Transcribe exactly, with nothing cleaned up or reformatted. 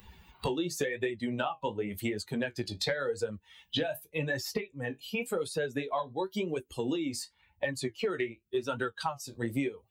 Police say they do not believe he is connected to terrorism. Jeff, in a statement, Heathrow says they are working with police and security is under constant review.